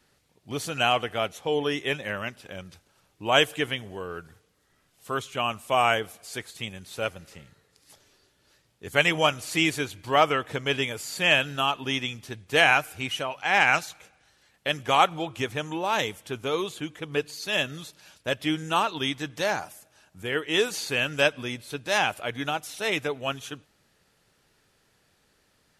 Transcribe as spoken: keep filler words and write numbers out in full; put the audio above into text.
Listen now to God's holy, inerrant, and life-giving word, First John five, sixteen and seventeen. If anyone sees his brother committing a sin not leading to death, he shall ask, and God will give him life. To those who commit sins that do not lead to death, there is sin that leads to death. I do not say that one should